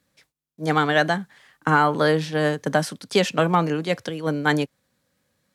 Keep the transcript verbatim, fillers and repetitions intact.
nemám rada, ale že teda sú to tiež normálni ľudia, ktorí len na ne